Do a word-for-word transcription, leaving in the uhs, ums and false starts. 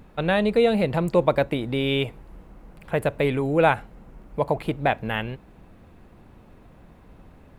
ตอนหน้านี้ก็ยังเห็นทำตัวปกติดีใครจะไปรู้ล่ะว่าเขาคิดแบบนั้น